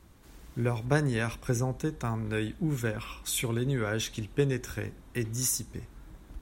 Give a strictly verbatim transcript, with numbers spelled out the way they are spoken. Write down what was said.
Leur bannière présentait un œil ouvert sur les nuages qu'ils pénétraient et dissipaient.